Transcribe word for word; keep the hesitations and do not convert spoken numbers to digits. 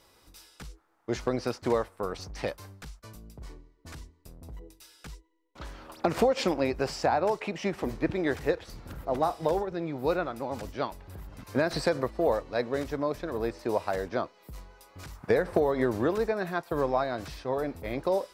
Which brings us to our first tip. Unfortunately, the saddle keeps you from dipping your hips a lot lower than you would on a normal jump. And as I said before, leg range of motion relates to a higher jump. Therefore, you're really going to have to rely on shortened ankle